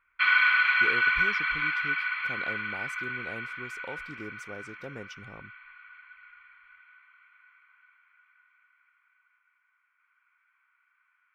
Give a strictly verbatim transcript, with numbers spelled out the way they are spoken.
Die europäische Politik kann einen maßgebenden Einfluss auf die Lebensweise der Menschen haben.